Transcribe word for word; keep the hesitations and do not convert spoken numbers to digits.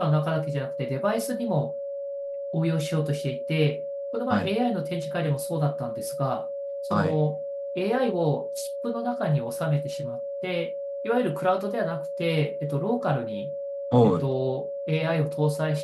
の中だけじゃなくてデバイスにも応用しようとしていて、この前 はい。エーアイ の展示会でもそうだったんですが、そはい。の エーアイ をチップの中に収めてしまって、いわゆるクラウドではなくて、えっと、ローカルに、えっはい。と、エーアイ を搭載